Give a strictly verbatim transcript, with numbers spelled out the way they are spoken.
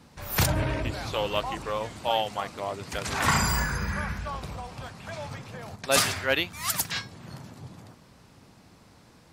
He's so lucky, bro. Oh my god, this guy's Legend ready?